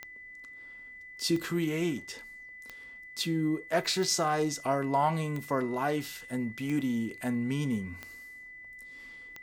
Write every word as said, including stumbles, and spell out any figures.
to create, to exercise our longing for life and beauty and meaning,